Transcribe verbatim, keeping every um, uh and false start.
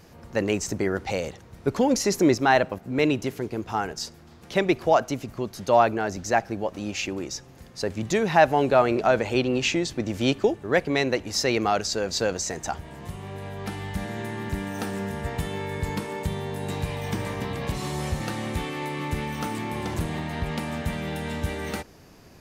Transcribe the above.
that needs to be repaired. The cooling system is made up of many different components. It can be quite difficult to diagnose exactly what the issue is. So if you do have ongoing overheating issues with your vehicle, I recommend that you see a MotorServe service centre.